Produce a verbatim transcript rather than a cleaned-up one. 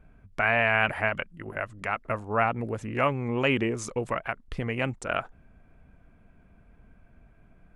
Bad habit you have got of riding with young ladies over at Pimienta.